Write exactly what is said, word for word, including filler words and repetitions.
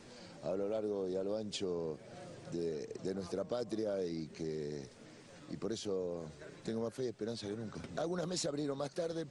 a lo largo y a lo ancho de, de nuestra patria y que y por eso tengo más fe y esperanza que nunca. Algunas mesas abrieron más tarde.